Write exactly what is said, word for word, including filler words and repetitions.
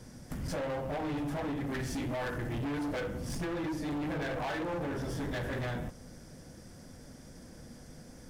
So only twenty degrees C water could be used, but still you see even at idle there's a significant